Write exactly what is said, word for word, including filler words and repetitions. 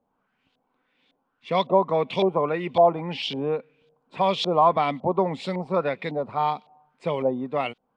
小狗狗偷走了一包零食，超市老板不动声色地跟着他走了一段。